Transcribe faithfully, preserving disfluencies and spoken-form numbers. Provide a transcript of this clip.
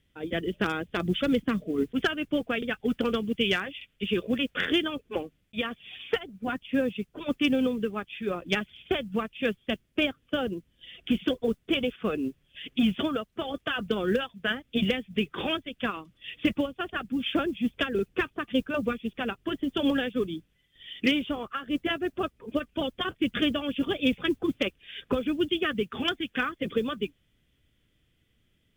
Il y a, ça, ça bouchonne, mais ça roule. Vous savez pourquoi il y a autant d'embouteillages? J'ai roulé très lentement. Il y a sept voitures, j'ai compté le nombre de voitures. Il y a sept voitures, sept personnes qui sont au téléphone. Ils ont leur portable dans leurs mains, ils laissent des grands écarts. C'est pour ça que ça bouchonne jusqu'à le Cap Sacré-Cœur, voire jusqu'à la possession Moulin-Joly. Les gens, arrêtez avec votre portable, c'est très dangereux et ils freinent coup sec. Quand je vous dis qu'il y a des grands écarts, c'est vraiment des